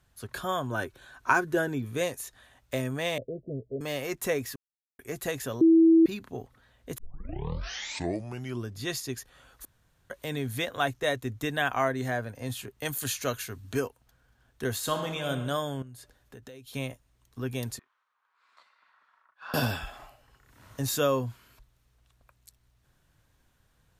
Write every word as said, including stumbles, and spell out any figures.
to come. Like, I've done events, and man, it can, man, it takes it takes a lot of people. It's so many logistics for an event like that that did not already have an infra- infrastructure built. There's so many unknowns that they can't look into. And so